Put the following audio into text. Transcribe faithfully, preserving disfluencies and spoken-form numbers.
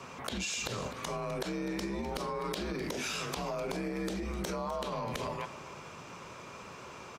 Krishna Hare Hare Hare Rama